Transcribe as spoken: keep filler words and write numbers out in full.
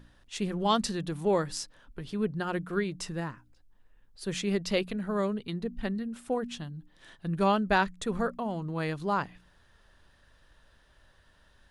She had wanted a divorce, but he would not agree to that. So she had taken her own independent fortune and gone back to her own way of life.